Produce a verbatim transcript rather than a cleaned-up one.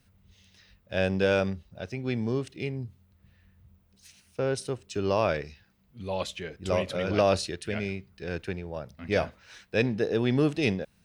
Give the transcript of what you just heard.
And um, I think we moved in first of July. Last year, twenty twenty-one. Uh, last year, twenty twenty-one. Yeah. Uh, okay. yeah. Then the, we moved in.